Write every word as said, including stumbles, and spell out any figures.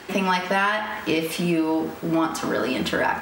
Thing like that if you want to really interact.